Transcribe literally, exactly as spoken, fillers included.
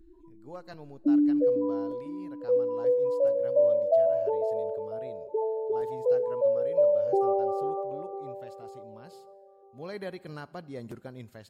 Gue akan memutarkan kembali rekaman live Instagram Uang Bicara hari Senin kemarin. Live Instagram kemarin ngebahas tentang seluk-beluk investasi emas, mulai dari kenapa dianjurkan investasi